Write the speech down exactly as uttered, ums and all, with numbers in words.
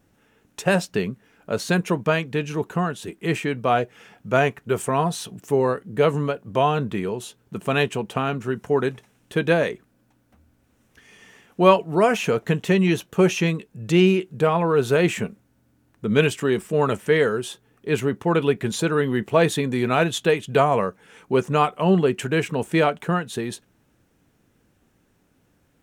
testing a central bank digital currency issued by Banque de France for government bond deals, the Financial Times reported today. Well, Russia continues pushing de-dollarization. The Ministry of Foreign Affairs is reportedly considering replacing the United States dollar with not only traditional fiat currencies,